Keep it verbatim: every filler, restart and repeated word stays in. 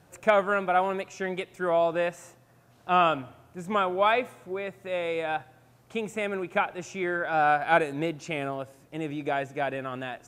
to cover them, but I want to make sure and get through all this. Um, this is my wife with a uh, king salmon we caught this year uh, out at Mid Channel, if any of you guys got in on that